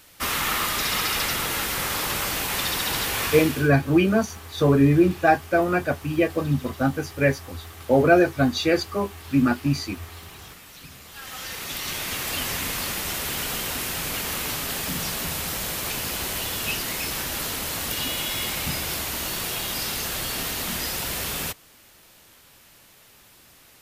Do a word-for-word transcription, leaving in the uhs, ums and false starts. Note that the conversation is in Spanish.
Entre las ruinas sobrevive intacta una capilla con importantes frescos, obra de Francesco Primatisi.